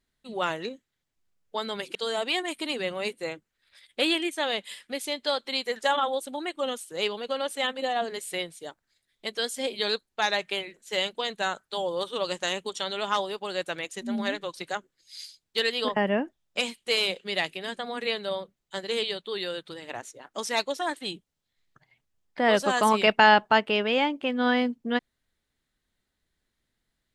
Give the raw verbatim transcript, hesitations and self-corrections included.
igual cuando me todavía me escriben, ¿oíste? Ella, Elizabeth, me siento triste, llama vos, vos me conocés, vos me conocés a mí de la adolescencia. Entonces, yo, para que se den cuenta todos los que están escuchando los audios, porque también existen Ujú. mujeres tóxicas, yo le digo, Claro. este, mira, aquí nos estamos riendo, Andrés y yo tuyo, de tu desgracia. O sea, cosas así, Claro, cosas co- como que así. para que vean que no es, no